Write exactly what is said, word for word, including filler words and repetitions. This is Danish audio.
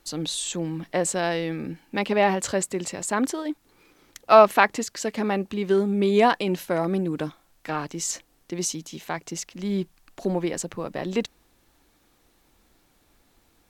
som Zoom. Altså, øhm, man kan være halvtreds deltagere samtidig, og faktisk så kan man blive ved mere end fyrre minutter gratis. Det vil sige, at de faktisk lige promoverer sig på at være lidt